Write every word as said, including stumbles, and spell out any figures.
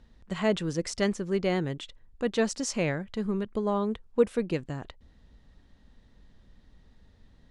The hedge was extensively damaged, but Justice Hare, to whom it belonged, would forgive that.